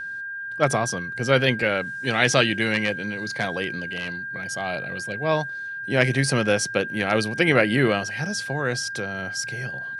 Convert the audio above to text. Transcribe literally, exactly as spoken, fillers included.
That's awesome, because I think uh, you know I saw you doing it, and it was kind of late in the game when I saw it. I was like, well, you know, I could do some of this, but you know, I was thinking about you. I was like, how does Forrest uh, scale?